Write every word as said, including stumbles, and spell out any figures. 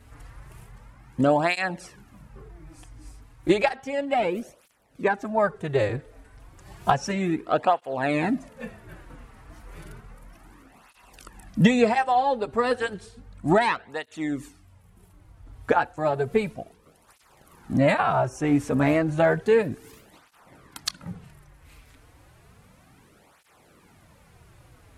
No hands? You got ten days. You got some work to do. I see a couple hands. Do you have all the presents wrapped that you've got for other people? Yeah, I see some hands there too.